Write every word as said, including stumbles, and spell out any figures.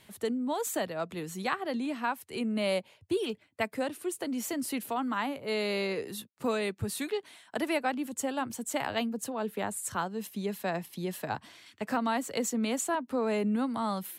den modsatte oplevelse. Jeg har da lige haft en øh, bil, der kørte fuldstændig sindssygt foran mig øh, på, øh, på cykel, og det vil jeg godt lige fortælle om, så tag og ring på tooghalvfjerds tredive fireogfyrre fireogfyrre. Der kommer også sms'er på øh, nummeret